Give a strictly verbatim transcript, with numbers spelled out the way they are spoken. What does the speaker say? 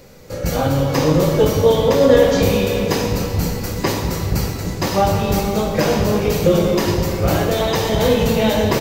あの頃と同じワインの香りと笑いが